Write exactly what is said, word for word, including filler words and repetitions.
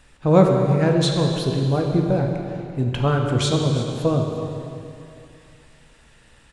However, he had his hopes that he might be back in time for some of that fun.